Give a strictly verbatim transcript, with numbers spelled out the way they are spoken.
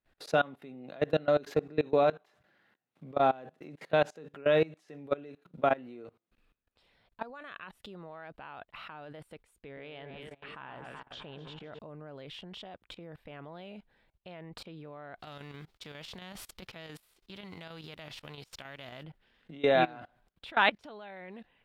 something. I don't know exactly what, but it has a great symbolic value. I want to ask you more about how this experience has changed your own relationship to your family and to your own Jewishness, because you didn't know Yiddish when you started. Yeah. You tried to learn.